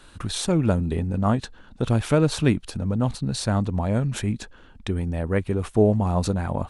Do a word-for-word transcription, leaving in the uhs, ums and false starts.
It was so lonely in the night that I fell asleep to the monotonous sound of my own feet doing their regular four miles an hour.